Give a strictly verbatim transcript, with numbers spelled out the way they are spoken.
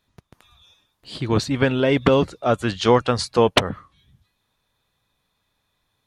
He was even labelled as the Jordan Stopper.